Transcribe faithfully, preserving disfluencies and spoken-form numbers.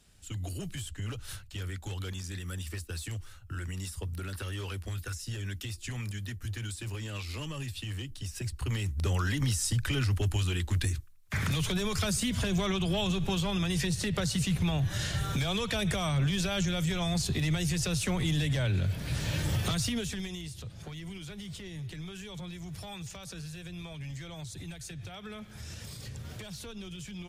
ce groupuscule qui avait co-organisé les manifestations. Le ministre de l'Intérieur répondait ainsi à une question du député de Sévrien Jean-Marie Fievé qui s'exprimait dans l'hémicycle. Je vous propose de l'écouter. Notre démocratie prévoit le droit aux opposants de manifester pacifiquement, mais en aucun cas l'usage de la violence et des manifestations illégales. Ainsi, Monsieur le ministre, pourriez-vous nous indiquer quelles mesures entendez-vous prendre face à ces événements d'une violence inacceptable ? Personne n'est au-dessus de nos